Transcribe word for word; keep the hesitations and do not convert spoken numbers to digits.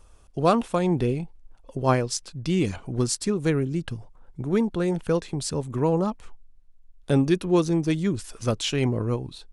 One fine day, whilst Dia was still very little, Gwynplaine felt himself grown up, and it was in the youth that shame arose.